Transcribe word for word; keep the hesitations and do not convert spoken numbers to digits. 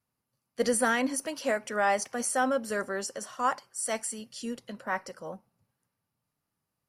The design has been characterized by some observers as hot, sexy, cute, and practical.